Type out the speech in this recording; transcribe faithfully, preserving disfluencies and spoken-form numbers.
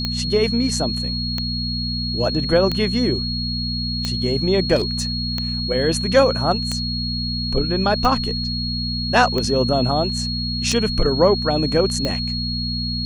She gave me something. What did Gretel give you? She gave me a goat. Where is the goat, Hans? Put it in my pocket. That was ill done, Hans. You should have put a rope round the goat's neck.